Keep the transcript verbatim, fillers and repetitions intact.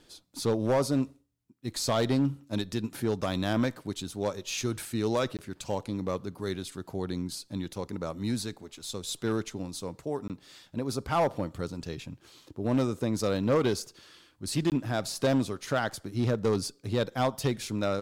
So it wasn't exciting and it didn't feel dynamic, which is what it should feel like if you're talking about the greatest recordings and you're talking about music, which is so spiritual and so important. And it was a PowerPoint presentation. But one of the things that I noticed was he didn't have stems or tracks, but he had those, he had outtakes from the